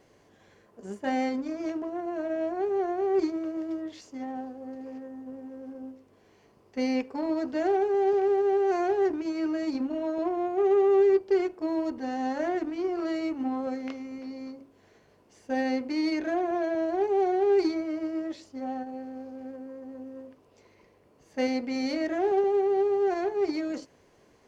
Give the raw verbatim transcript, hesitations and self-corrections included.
занимаешься? Ты куда, милый мой, ты куда, милый мой, собираешься? Собираюсь.